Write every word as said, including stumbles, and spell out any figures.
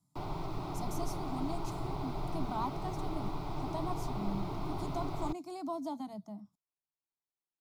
Successful होने के बाद का स्ट्रगल खतरनाक स्ट्रगल है, क्योंकि तब खोने के लिए बहुत ज्यादा रहता है।